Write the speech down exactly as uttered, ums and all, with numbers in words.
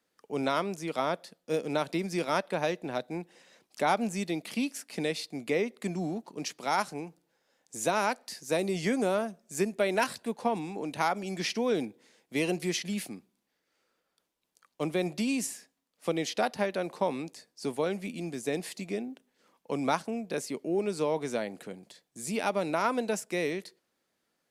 Und nahmen sie Rat, äh, nachdem sie Rat gehalten hatten, gaben sie den Kriegsknechten Geld genug und sprachen: Sagt, seine Jünger sind bei Nacht gekommen und haben ihn gestohlen, während wir schliefen. Und wenn dies von den Statthaltern kommt, so wollen wir ihn besänftigen und machen, dass ihr ohne Sorge sein könnt. Sie aber nahmen das Geld